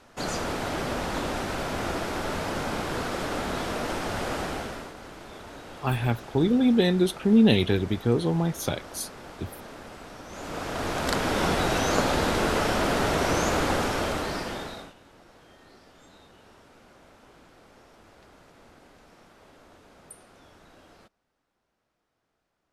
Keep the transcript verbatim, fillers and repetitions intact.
I have clearly been discriminated because of my sex. If